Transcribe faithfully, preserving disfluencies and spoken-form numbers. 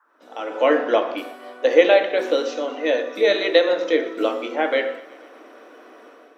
are called blocky. The halite crystals shown here clearly demonstrate blocky habit.